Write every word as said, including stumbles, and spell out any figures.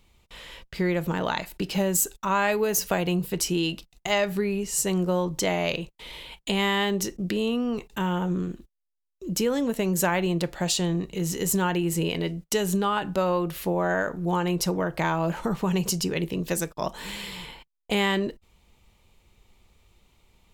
period of my life because I was fighting fatigue every single day. And being, um, dealing with anxiety and depression is, is not easy, and it does not bode for wanting to work out or wanting to do anything physical. And